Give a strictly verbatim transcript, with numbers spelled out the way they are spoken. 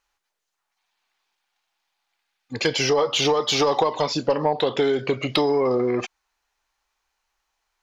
Ok, tu joues à, tu joues à, tu joues à quoi principalement? Toi, t'es, t'es plutôt euh,